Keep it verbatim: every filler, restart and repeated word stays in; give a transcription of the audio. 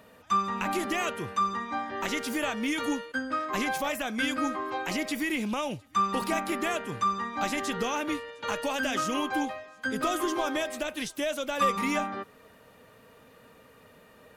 Aqui dentro, a gente vira amigo, a gente faz amigo, a gente vira irmão. Porque aqui dentro, a gente dorme, acorda junto, em todos os momentos da tristeza ou da alegria.